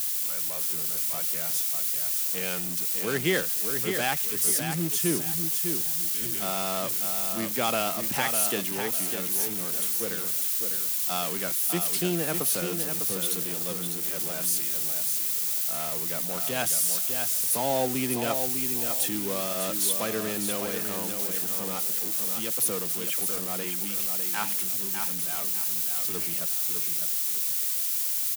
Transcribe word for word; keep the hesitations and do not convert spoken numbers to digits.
I love doing this podcast. podcast. And we're here. We're here. We're back. It's we're season back. two. It's season two. Mm-hmm. Uh, uh, we've got a, a packed schedule. If you haven't seen our Twitter, Twitter. Uh, we got fifteen, uh, we got fifteen episodes as opposed to the eleven we had last season. Uh, we got more uh, guests. We got more guests. It's all leading it's all up leading up to, uh, to uh, Spider-Man No Way Home, no which will come out. The episode of which will come out a week after the movie comes out, so that we have. So that we have.